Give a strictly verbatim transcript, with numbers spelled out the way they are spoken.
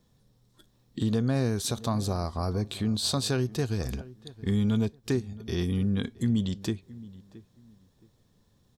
Il aimait certains arts avec une sincérité réelle, une honnêteté et une humilité.